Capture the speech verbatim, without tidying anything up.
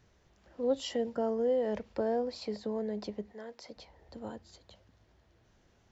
лучшие голы рпл сезона девятнадцать двадцать